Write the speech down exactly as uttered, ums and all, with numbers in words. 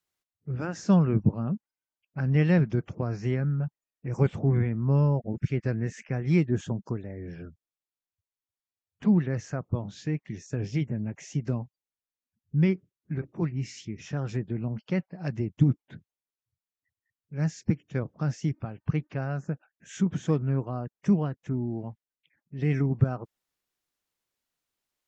Vincent Lebrun, un élève de troisième, est retrouvé mort au pied d'un escalier de son collège. Tout laisse à penser qu'il s'agit d'un accident, mais le policier chargé de l'enquête a des doutes. L'inspecteur principal Pricaz soupçonnera tour à tour les loupards